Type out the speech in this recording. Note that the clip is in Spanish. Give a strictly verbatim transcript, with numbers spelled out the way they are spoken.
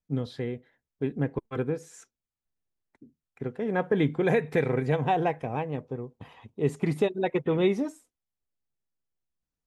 No sé, pues, me acuerdo, es, creo que hay una película de terror llamada La Cabaña, pero ¿es Cristiana la que tú me dices?